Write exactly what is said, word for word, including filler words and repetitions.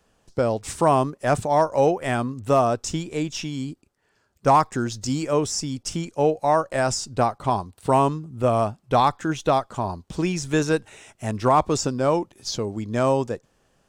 spelled from, F R O M, the, T H E, doctors, D O C T O R S dot com, from the doctors dot com. Please visit and drop us a note so we know that